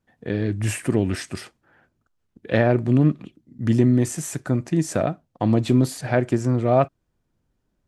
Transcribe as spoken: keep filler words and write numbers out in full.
e, düstur oluştur. Eğer bunun bilinmesi sıkıntıysa, amacımız herkesin rahat